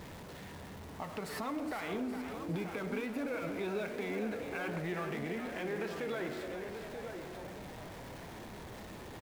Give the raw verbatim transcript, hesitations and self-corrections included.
After some time, the temperature is attained at zero degree and it is sterilized.